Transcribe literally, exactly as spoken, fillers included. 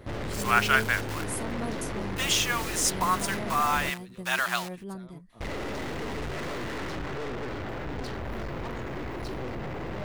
Slash iPad. This show is sponsored by BetterHelp.